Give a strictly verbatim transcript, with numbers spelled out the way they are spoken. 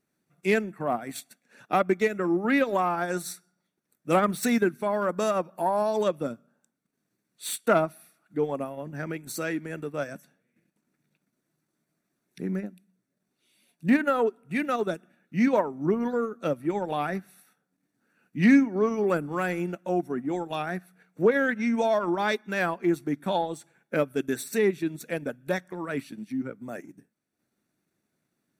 in Christ, I began to realize that I'm seated far above all of the stuff going on. How many can say amen to that? Amen. Do you know, do you know that you are ruler of your life? You rule and reign over your life. Where you are right now is because of the decisions and the declarations you have made.